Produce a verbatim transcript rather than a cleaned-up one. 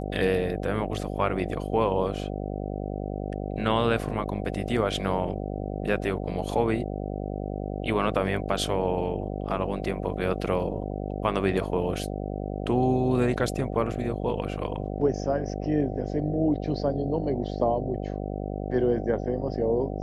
Eh, también me gusta jugar videojuegos, no de forma competitiva, sino, ya te digo, como hobby. Y bueno, también paso algún tiempo que otro jugando videojuegos. ¿Tú dedicas tiempo a los videojuegos o...? Pues sabes que desde hace muchos años no me gustaba mucho, pero desde hace demasiado